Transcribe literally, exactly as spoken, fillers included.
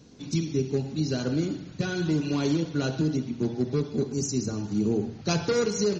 type de conflits armés dans les moyens plateaux de Bibokoboko et ses environs. quatorzième